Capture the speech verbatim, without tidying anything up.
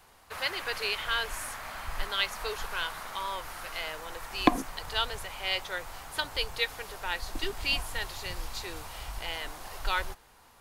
If anybody has a nice photograph of uh, one of these uh, done as a hedge or something different about it, do please send it in to um, garden